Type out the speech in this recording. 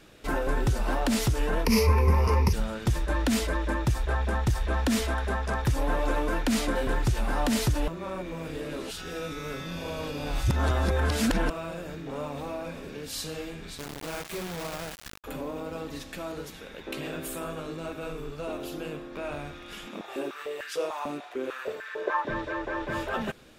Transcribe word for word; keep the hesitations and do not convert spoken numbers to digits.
Sings in black and white. Caught all these colors, but I can't find a lover who loves me back. I'm heavy as a heartbreak. I'm